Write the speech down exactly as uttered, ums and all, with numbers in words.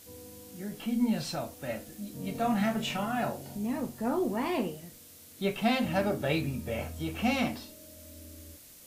You're kidding yourself, Beth. You don't have a child. No, go away. You can't have a baby, Beth. You can't.